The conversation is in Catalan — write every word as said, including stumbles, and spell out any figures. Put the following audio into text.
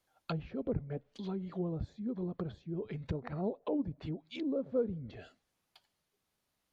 Això permet la igualació de la pressió entre el canal auditiu i la faringe.